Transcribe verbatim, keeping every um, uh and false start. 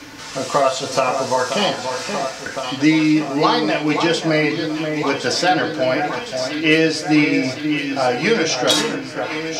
across the top of our can. The line that we just made with the center point is the uh, unistructure.